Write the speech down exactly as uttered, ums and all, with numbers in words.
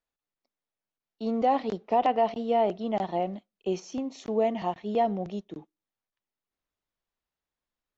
Indar ikaragarria egin arren, ezin zuen harria mugitu.